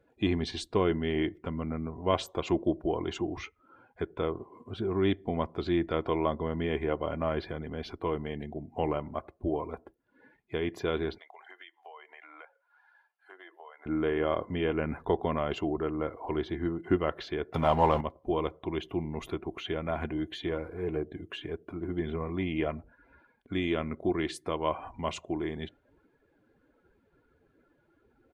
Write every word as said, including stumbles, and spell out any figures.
ihmisissä toimii tämmöinen vastasukupuolisuus, että riippumatta siitä, että ollaanko me miehiä vai naisia, niin meissä toimii niin kuin molemmat puolet. Ja itse asiassa niin kuin hyvinvoinnille, hyvinvoinnille ja mielen kokonaisuudelle olisi hy- hyväksi, että nämä molemmat puolet tulisi tunnustetuksi ja nähdyiksi ja eletyiksi. Että hyvin sellainen liian, liian kuristava maskuliini.